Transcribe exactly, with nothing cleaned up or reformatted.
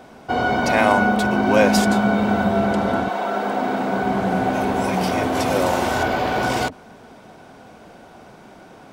town to the west. I can't tell.